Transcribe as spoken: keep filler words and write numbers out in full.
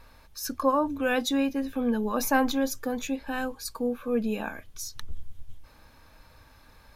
Sokoloff graduated from the Los Angeles Country High School for the Arts.